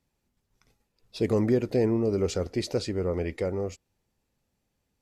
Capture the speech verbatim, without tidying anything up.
Se convierte en uno de los artistas iberoamericanos